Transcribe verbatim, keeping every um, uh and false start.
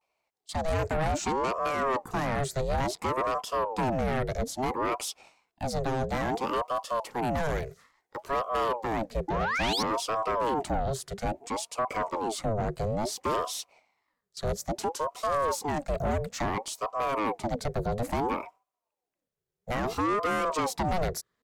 So the operation now requires the U S government keep download its networks, as it all down to A P T twenty-nine, a point made by people with progress and domain tools to take just two companies who work in this space. So it's the T T Ps, not the org charts, that matter to the typical defender. Now hold on just a minute.